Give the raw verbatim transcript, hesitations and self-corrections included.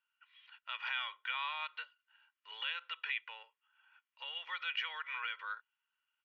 of how God led the people over the Jordan River